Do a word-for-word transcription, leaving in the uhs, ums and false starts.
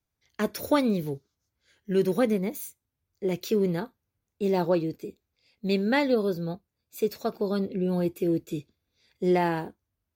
à trois niveaux, le droit d'aînesse, la keuna et la royauté. Mais malheureusement, ces trois couronnes lui ont été ôtées. La